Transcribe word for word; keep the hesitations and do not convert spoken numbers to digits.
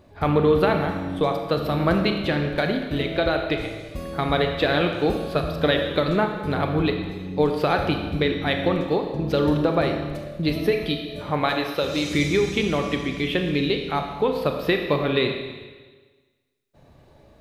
हम रोज़ाना स्वास्थ्य संबंधी जानकारी लेकर आते हैं। हमारे चैनल को सब्सक्राइब करना ना भूलें और साथ ही बेल आइकॉन को ज़रूर दबाएं, जिससे कि हमारे सभी वीडियो की नोटिफिकेशन मिले आपको सबसे पहले।